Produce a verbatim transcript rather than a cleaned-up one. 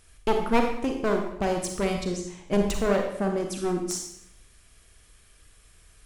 It gripped the oak by its branches and tore it from its roots.